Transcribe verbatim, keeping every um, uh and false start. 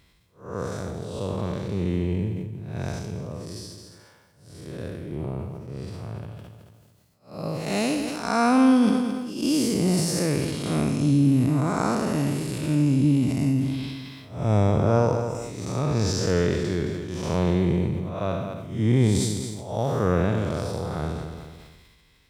Okay, um, uh,